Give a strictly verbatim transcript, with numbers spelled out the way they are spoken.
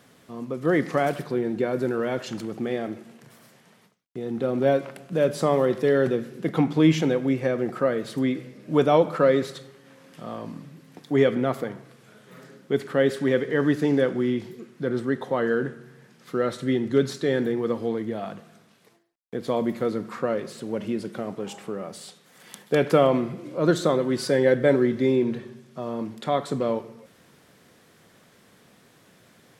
um, but very practically in God's interactions with man. And um, that that song right there, the the completion that we have in Christ. We without Christ, um, we have nothing. With Christ, we have everything that we that is required for us to be in good standing with a holy God. It's all because of Christ and what He has accomplished for us. That um, other song that we sang, "I've Been Redeemed," um, talks about